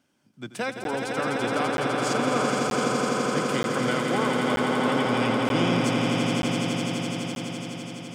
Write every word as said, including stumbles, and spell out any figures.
The tech world started adopting similar ideas that came from that world, like running lean teams.